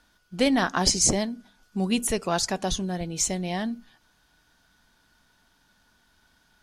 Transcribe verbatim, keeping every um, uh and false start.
Dena hasi zen mugitzeko askatasunaren izenean